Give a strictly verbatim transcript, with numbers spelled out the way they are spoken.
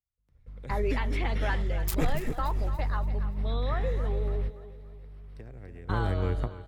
Ariana Grande mới có một cái album mới luôn. Chết rồi, vậy nó là người không